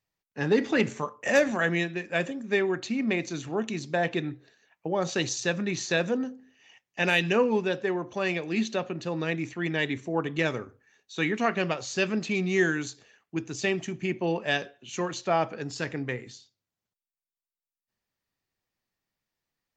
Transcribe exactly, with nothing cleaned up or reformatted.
And they played forever. I mean, they, I think they were teammates as rookies back in, I want to say seventy-seven. And I know that they were playing at least up until ninety-three, ninety-four together. So you're talking about seventeen years with the same two people at shortstop and second base.